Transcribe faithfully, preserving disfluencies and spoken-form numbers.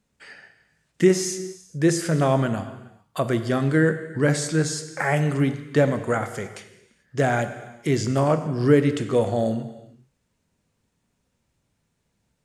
This, this phenomenon of a younger, restless, angry demographic that is not ready to go home